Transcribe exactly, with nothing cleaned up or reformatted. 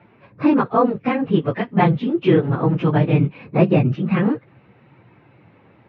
thay mặt ông can thiệp vào các bang chiến trường mà ông Joe Biden đã giành chiến thắng.